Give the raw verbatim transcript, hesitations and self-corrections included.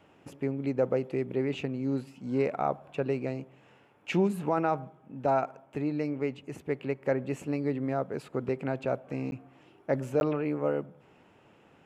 इस पर उंगली दबाई तो एब्रेविएशन यूज़, ये आप चले गए choose one of the three language, इस पर क्लिक करें जिस लैंग्वेज में आप इसको देखना चाहते हैं। Axillary verb